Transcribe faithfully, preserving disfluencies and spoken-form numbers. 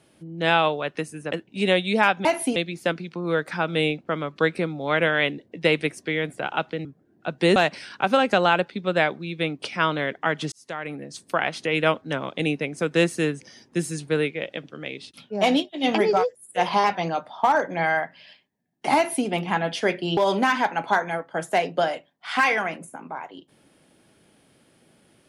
know what this is. You know, you have maybe some people who are coming from a brick and mortar and they've experienced the up and a bit, but I feel like a lot of people that we've encountered are just starting this fresh. They don't know anything. So this is, this is really good information. Yeah. And even in and regards to having a partner, that's even kind of tricky. Well, not having a partner per se, but hiring somebody.